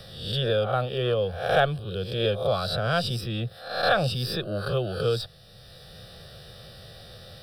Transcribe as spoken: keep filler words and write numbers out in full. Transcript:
一的帮月有占卜的这个卦象，它其实象棋是五颗五颗。